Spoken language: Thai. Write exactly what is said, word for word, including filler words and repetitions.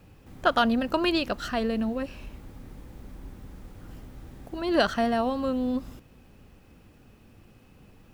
แต่ตอนนี้มันก็ไม่ดีกับใครเลยนะเว้ยกูไม่เหลือใครแล้วอะมึง